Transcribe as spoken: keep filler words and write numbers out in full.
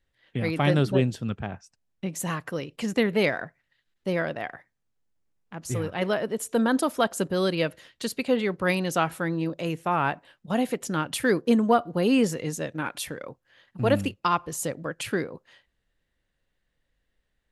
Yeah, right? find the, those the, wins from the past. Exactly, because they're there. They are there. Absolutely. Yeah. I love it's the mental flexibility of just because your brain is offering you a thought, what if it's not true? In what ways is it not true? What mm. if the opposite were true?